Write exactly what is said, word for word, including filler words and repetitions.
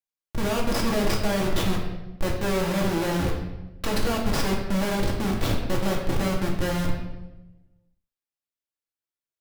opposite side cheek, but very heavy left, just opposite the middle speech, but like the baby brain.